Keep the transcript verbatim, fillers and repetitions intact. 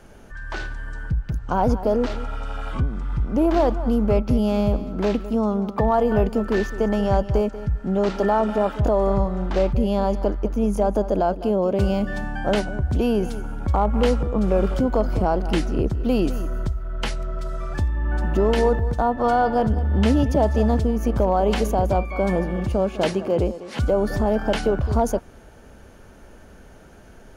आजकल बेवा इतनी बैठी हैं, लड़कियों कुंवारी लड़कियों के रिश्ते नहीं आते, जो तलाक याफ्ता बैठी हैं आजकल इतनी ज़्यादा तलाक़ें हो रही हैं। और प्लीज़ आप लोग उन लड़कियों का ख्याल कीजिए प्लीज़। जो वो आप अगर नहीं चाहती ना किसी कुंवारी के साथ आपका हस्बैंड शौहर शादी करे, जब वो सारे खर्चे उठा सकते